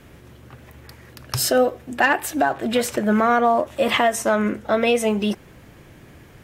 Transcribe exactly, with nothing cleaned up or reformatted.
So that's about the gist of the model. It has some amazing details.